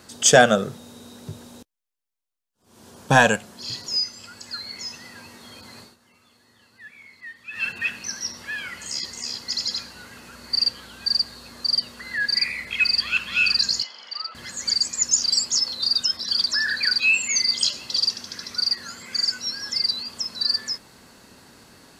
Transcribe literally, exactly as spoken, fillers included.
channel. Parrot.